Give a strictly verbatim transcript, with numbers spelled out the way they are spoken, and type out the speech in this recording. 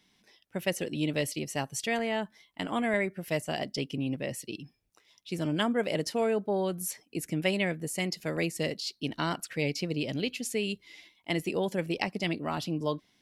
Professor at the University of South Australia, and Honorary Professor at Deakin University. She's on a number of editorial boards, is convener of the Centre for Research in Arts, Creativity and Literacy, and is the author of the academic writing blog